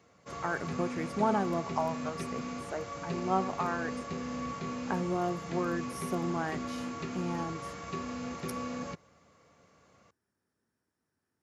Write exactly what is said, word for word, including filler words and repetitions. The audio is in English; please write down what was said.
art and poetry is one, I love all of those things. Like, I love art, I love words so much, and